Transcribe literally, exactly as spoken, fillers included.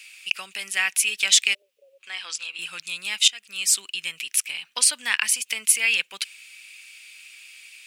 Kompenzácie ťažkého zdravotného znevýhodnenia však nie sú identické. Osobná asistencia je pod